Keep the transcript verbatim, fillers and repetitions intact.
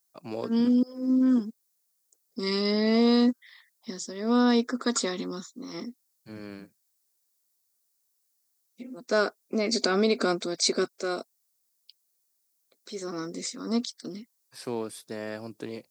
もううーん。へえ。いや、それは行く価値ありますね。うん。え、また、ね、ちょっとアメリカンとは違ったピザなんですよね、きっとね。そうすね、ほんとに